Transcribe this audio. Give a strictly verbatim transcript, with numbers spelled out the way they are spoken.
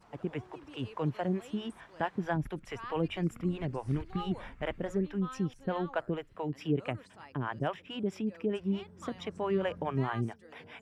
ať biskupských konferencí, tak zástupci společenství nebo hnutí reprezentujících celou katolickou církev. A další desítky lidí se připojili online.